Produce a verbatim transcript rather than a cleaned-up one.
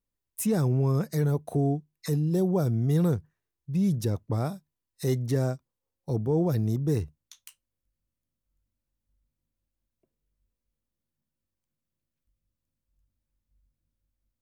tí àwọn ẹranko ẹlẹ́wà mìíràn bí ìjàpá, ẹja, ọ̀bọ wà níbẹ̀.